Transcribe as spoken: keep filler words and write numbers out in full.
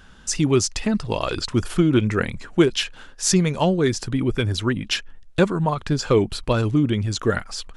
He was tantalized with food and drink, which, seeming always to be within his reach, ever mocked his hopes by eluding his grasp.